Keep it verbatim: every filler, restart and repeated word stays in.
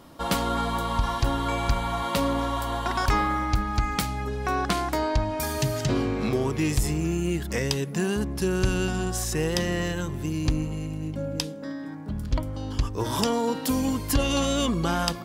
Mon désir est de te servir. Rends toute ma